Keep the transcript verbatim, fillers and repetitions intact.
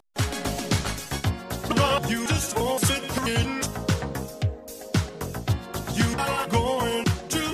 You just won't fit in. You are going to